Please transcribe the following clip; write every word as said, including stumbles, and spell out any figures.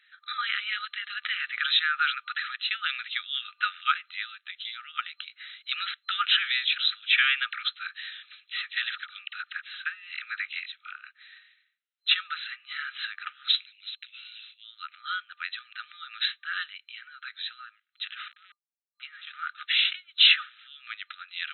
Ой, а я вот это, вот это, короче, она даже подхватила, и мы такие, о, давай делать такие ролики. И мы в тот же вечер случайно просто сидели в каком-то ТЦ, и мы такие, типа, чем бы заняться, грустно, Москва, холодно, ладно, пойдем домой. Мы встали, и она так взяла телефон и начала, вообще ничего мы не планировали.